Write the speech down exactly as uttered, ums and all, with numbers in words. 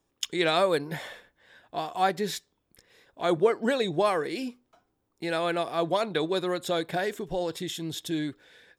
you know, and I, I just, I w- really worry, you know, and I, I wonder whether it's okay for politicians to